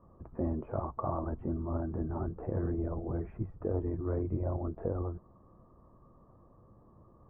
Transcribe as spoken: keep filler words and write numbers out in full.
Fanshawe College in London, Ontario, where she studied radio and television.